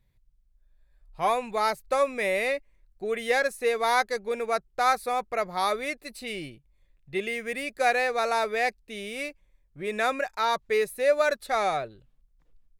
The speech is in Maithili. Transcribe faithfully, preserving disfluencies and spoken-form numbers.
हम वास्तवमे कूरियर सेवाक गुणवत्तासँ प्रभावित छी। डिलीवरी करयवला व्यक्ति विनम्र आ पेशेवर छल।